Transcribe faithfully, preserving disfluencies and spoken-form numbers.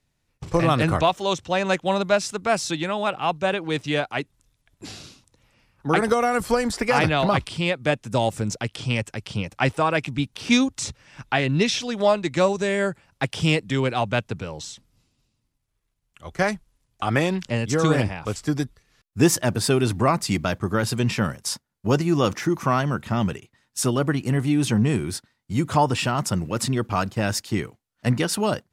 Put it and, on the and card. Buffalo's playing like one of the best of the best. So you know what? I'll bet it with you. I. We're going to go down in flames together. I know. I can't bet the Dolphins. I can't. I can't. I thought I could be cute. I initially wanted to go there. I can't do it. I'll bet the Bills. Okay. I'm in. And it's You're two and in. a half. Let's do the. This episode is brought to you by Progressive Insurance. Whether you love true crime or comedy, celebrity interviews or news, you call the shots on what's in your podcast queue. And guess what?